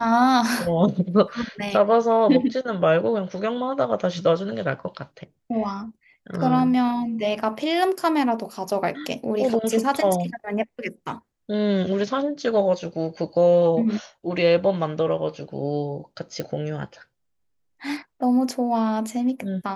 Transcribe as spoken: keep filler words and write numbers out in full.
아, 어, 그래서 그렇네. 잡아서 먹지는 말고 그냥 구경만 하다가 다시 놔주는 게 나을 것 같아. 좋아. 어, 그러면 내가 필름 카메라도 가져갈게. 우리 어, 너무 같이 좋다. 사진 찍으면 예쁘겠다. 음, 우리 사진 찍어가지고 그거 응. 우리 앨범 만들어가지고 같이 공유하자. 너무 좋아. 음, 재밌겠다.